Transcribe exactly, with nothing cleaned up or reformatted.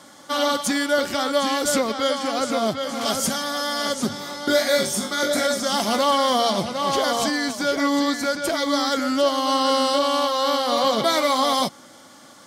تین خلاص و بزنم قسم به اسمت زهرا کسی ز روز تولد مرا